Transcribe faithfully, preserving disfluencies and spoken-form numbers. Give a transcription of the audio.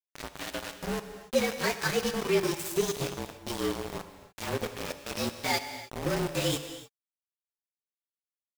You know, I, I didn't really see him being out of it. And in fact, one day